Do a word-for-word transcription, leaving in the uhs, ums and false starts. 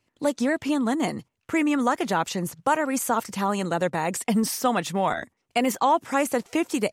Like European linen, premium luggage options, buttery soft Italian leather bags, and so much more. And is all priced at fifty to